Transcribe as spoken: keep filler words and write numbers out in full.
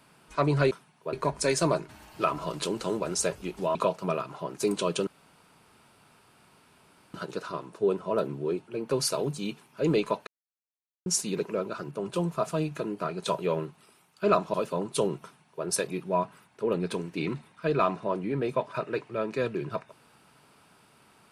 下面係國際新聞。南韓總統尹錫悅話，美國同埋南韓正在進行嘅談判可能會令到首爾喺美國軍事力量嘅行動中發揮更大嘅作用。喺南韓採訪中，尹錫悅話，討論嘅重點係南韓與美國核力量嘅聯合